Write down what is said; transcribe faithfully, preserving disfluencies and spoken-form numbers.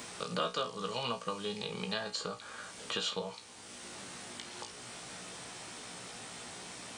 Дата, в другом направлении меняется число.